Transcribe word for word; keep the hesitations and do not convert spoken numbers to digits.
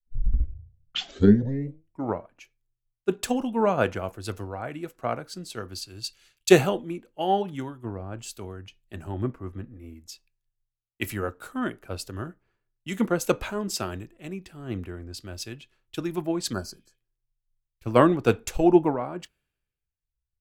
Total Garage. The Total Garage offers a variety of products and services to help meet all your garage storage and home improvement needs. If you're a current customer, you can press the pound sign at any time during this message to leave a voice message. To learn what the Total Garage